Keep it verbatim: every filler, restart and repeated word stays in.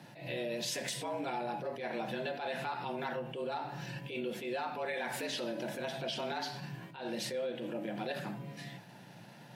eh, se exponga la propia relación de pareja a una ruptura inducida por el acceso de terceras personas al deseo de tu propia pareja.